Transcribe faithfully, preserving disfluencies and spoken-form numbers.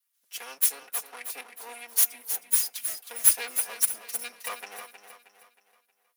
Johnson appointed William Stevens to replace him as lieutenant governor.